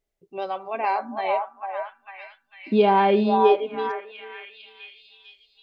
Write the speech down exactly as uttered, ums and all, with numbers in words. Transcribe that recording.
meu namorado na época. E aí ele me